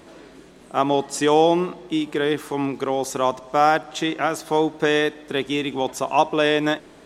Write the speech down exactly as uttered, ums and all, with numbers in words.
Eine Motion eingereicht von Grossrat Bärtschi, S V P, die Regierung will sie ablehnen.